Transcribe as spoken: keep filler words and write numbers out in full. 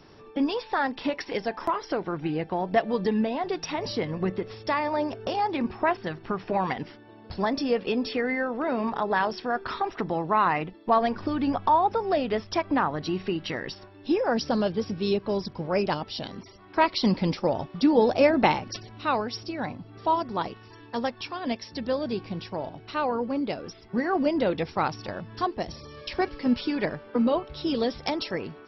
The Nissan Kicks is a crossover vehicle that will demand attention with its styling and impressive performance. Plenty of interior room allows for a comfortable ride while including all the latest technology features. Here are some of this vehicle's great options: traction control, dual airbags, power steering, fog lights, electronic stability control, power windows, rear window defroster, compass, trip computer, remote keyless entry,